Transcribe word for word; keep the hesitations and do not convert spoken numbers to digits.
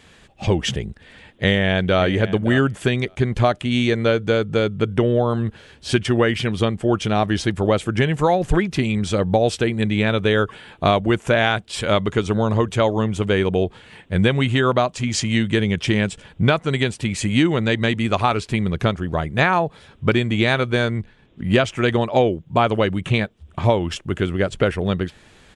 hosting. And uh, you had the weird thing at Kentucky and the, the, the, the dorm situation. It was unfortunate, obviously, for West Virginia, for all three teams, uh, Ball State and Indiana there uh, with that uh, because there weren't hotel rooms available. And then we hear about T C U getting a chance. Nothing against T C U, and they may be the hottest team in the country right now. But Indiana then yesterday going, oh, by the way, we can't host because we got Special Olympics.